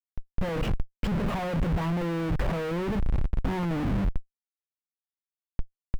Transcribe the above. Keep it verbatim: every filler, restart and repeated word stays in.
like, people call it the binary code. Um,